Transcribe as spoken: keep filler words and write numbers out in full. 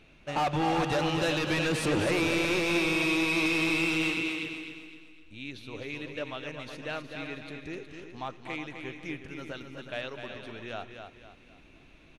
അബൂ ജന്ദൽ ഇബ്നു സുഹൈൽ. ഈ സുഹൈലിന്റെ മകൻ ഇസ്ലാം സ്വീകരിച്ചിട്ട് മക്കയിൽ കെട്ടിയിട്ടിരുന്ന സ്ഥലത്ത് നിന്ന് കയറ് പൊട്ടിച്ചു വരിക.